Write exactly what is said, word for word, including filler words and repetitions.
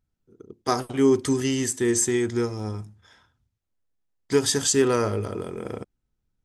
parler aux touristes et essayer de leur, euh, de leur chercher la, la, la, la-